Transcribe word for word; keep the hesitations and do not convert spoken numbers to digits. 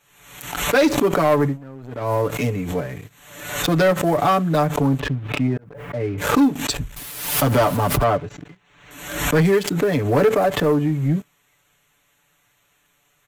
Facebook already knows it all anyway. So therefore, I'm not going to give a hoot about my privacy. But here's the thing. What if I told you you